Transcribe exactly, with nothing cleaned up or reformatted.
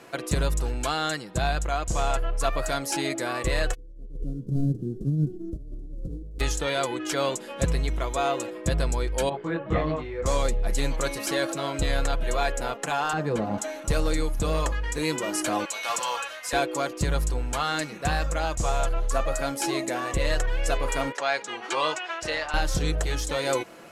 Квартира в тумане, да я пропах запахом сигарет. И что я учел, это не провалы, это мой опыт. Я не герой, один против всех, но мне наплевать на правила. Делаю вдох, дым ласкал потолок. Вся квартира в тумане, да я пропах запахом сигарет, запахом твоих духов. Все ошибки, что я